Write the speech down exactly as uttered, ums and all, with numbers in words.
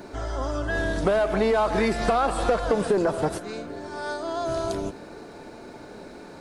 मैं अपनी आखिरी सांस तक तुमसे नफरत